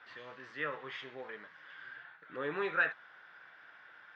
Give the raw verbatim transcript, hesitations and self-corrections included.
Все это сделал очень вовремя. Но ему играть...